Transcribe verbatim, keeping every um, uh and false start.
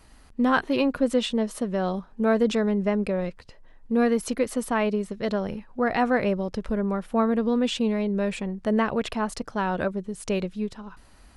Not the Inquisition of Seville, nor the German Wehmgericht, nor the secret societies of Italy were ever able to put a more formidable machinery in motion than that which cast a cloud over the state of Utah.